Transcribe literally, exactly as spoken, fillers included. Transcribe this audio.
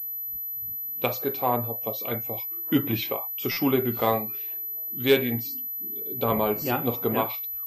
das getan habe, was einfach üblich war. Zur Schule gegangen, Wehrdienst damals ja, noch gemacht. Ja.